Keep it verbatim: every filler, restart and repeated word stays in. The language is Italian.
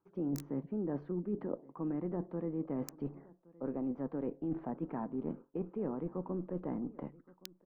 Distinse fin da subito come redattore dei testi, organizzatore infaticabile e teorico competente.